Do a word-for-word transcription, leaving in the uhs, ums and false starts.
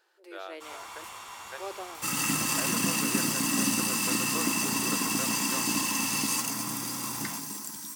движение. Да. Вот оно. Это тоже, я хочу сказать, это тоже культура, когда мы идем